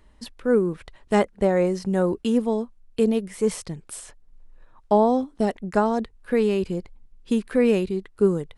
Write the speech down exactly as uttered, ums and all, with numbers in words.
has proved that there is no evil in existence. All that God created, he created good.